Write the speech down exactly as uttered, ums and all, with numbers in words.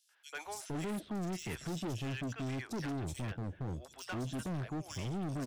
本公司与所推荐分析之个别有价证券无不当之财务利益。